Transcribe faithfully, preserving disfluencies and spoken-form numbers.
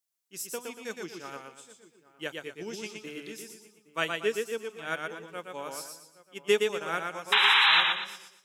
estão enferrujados, e a ferrugem deles vai testemunhar contra vós e devorar vossas carnes